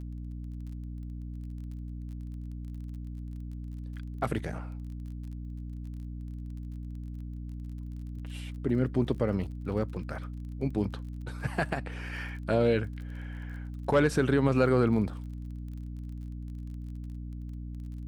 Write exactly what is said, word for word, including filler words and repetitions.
África. Primer punto para mí, lo voy a apuntar. Un punto. A ver, ¿cuál es el río más largo del mundo?